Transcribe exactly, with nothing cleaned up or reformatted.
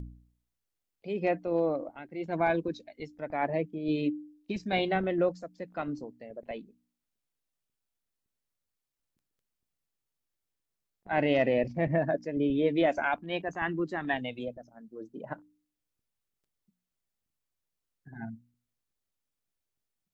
ठीक है, तो आखिरी सवाल कुछ इस प्रकार है कि किस महीना में लोग सबसे कम सोते हैं, बताइए। अरे अरे अरे चलिए, ये भी आसान, आपने एक आसान पूछा, मैंने भी एक आसान पूछ दिया। हाँ